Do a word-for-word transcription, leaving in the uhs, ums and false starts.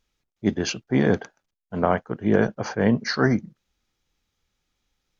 He disappeared, and I could hear a faint shriek.